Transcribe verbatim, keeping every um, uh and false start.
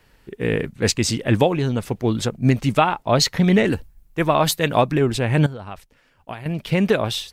øh, hvad skal jeg sige, alvorligheden af forbrydelser, men de var også kriminelle. Det var også den oplevelse, han havde haft. Og han kendte også